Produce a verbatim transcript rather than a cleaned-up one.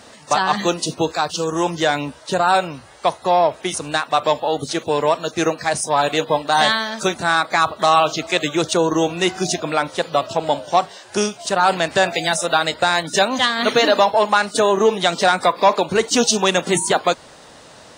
បាទអរគុណចំពោះការចូលរួមយ៉ាងច្រើនកកកពីសំណាក់បាទបងប្អូនប្រជាពលរដ្ឋនៅទីក្រុងខេត្តស្វាយរៀងផងដែរឃើញថាការផ្ដល់ជាកិត្តិយសចូលរួមនេះគឺជាកម្លាំងចិត្តដ៏ធំបំផុតគឺច្រើនមែនទែនកញ្ញាសូដានេតាអញ្ចឹងនៅពេលដែលបងប្អូនបានចូលរួមយ៉ាងច្រើនកកកកុំភ្លេចជឿជាមួយនឹងភេសជ្ជៈ